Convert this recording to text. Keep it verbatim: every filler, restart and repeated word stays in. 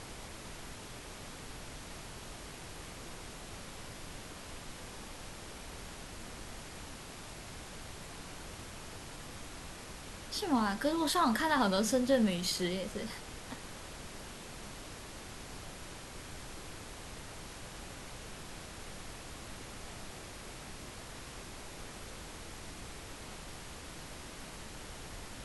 是吗？可是我上网看到很多深圳美食也是。